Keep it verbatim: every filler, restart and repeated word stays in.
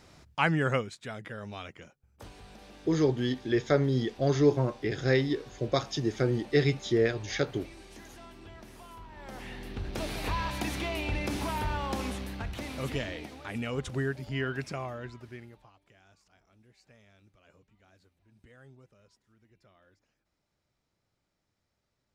I'm your host, John Caramonica. Aujourd'hui, les familles Anjorin et Reille font partie des familles héritières du château. Okay, I know it's weird to hear guitars at the beginning of podcast. I understand, but I hope you guys have been bearing with us through the guitars.